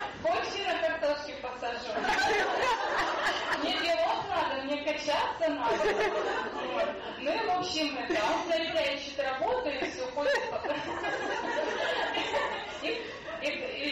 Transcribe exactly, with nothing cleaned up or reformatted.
Больше на картошке посажу. Мне белок надо, мне качаться надо. Вот. Ну и в общем, это, он смотря ищет работу и все ходит. И, и, и